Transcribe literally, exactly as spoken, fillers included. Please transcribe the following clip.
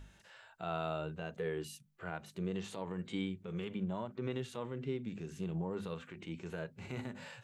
uh, that there's perhaps diminished sovereignty, but maybe not diminished sovereignty, because, you know, Morozov's critique is that